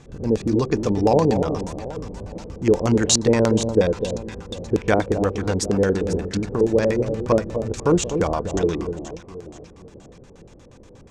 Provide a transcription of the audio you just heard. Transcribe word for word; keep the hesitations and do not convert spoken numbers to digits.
And if you look at them long enough, you'll understand that the jacket represents the narrative in a deeper way, but the first job really